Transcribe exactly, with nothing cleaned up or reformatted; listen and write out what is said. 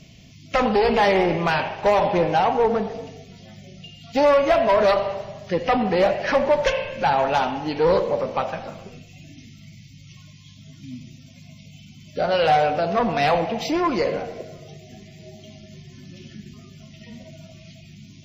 Trong địa này mà còn phiền não vô minh, chưa giác ngộ được, thì trong địa không có cách nào làm gì được mà thành Phật hết. Cho nên là ta nói mẹo một chút xíu vậy đó.